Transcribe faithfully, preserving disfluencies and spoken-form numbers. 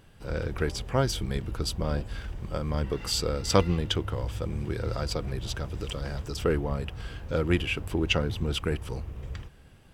A great surprise for me because my uh, my books uh, suddenly took off, and we, uh, I suddenly discovered that I had this very wide uh, readership, for which I was most grateful.